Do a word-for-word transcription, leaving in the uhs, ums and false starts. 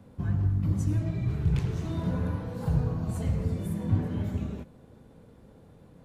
One, two, four, six.